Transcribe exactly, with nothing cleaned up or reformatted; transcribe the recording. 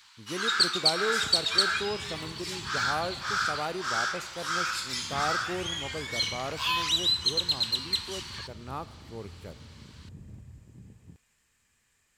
ییٚلہِ پرتگالٮ۪و سرکٲرۍ طور سمندری جہاز تہٕ سوارِ واپس کرنس اِنکار کوٚر، مغل دربارس منٛز ووٚتھ غٲر معموٗلی پٲٹھۍ خطرناک شورٕ شر۔